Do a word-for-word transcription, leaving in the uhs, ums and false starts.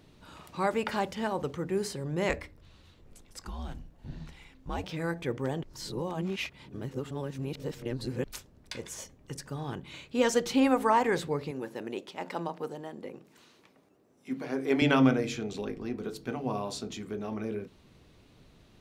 Harvey Keitel, the producer, Mick, it's gone. My character, Brenda, it's, it's gone. He has a team of writers working with him, and he can't come up with an ending. You've had Emmy nominations lately, but it's been a while since you've been nominated.